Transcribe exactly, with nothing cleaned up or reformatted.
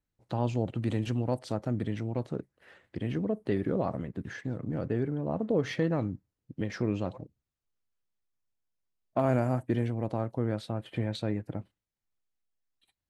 Daha zordu. Birinci Murat zaten birinci Murat'ı birinci Murat deviriyorlar mıydı düşünüyorum. Ya devirmiyorlardı da o şeyden meşhur zaten. Aynen ha birinci Murat alkol yasağı, tütün yasağı getiren.